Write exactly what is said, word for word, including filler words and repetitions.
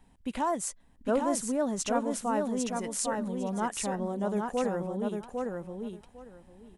Because, though because, this wheel has traveled five leagues, it certainly will not travel another quarter of a league.